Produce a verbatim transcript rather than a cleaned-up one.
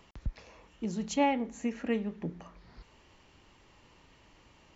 изучаем цифры ютуб